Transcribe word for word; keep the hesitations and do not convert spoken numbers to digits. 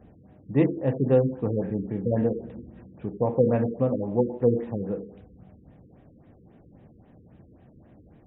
These accidents could have been prevented through proper management of workplace hazards.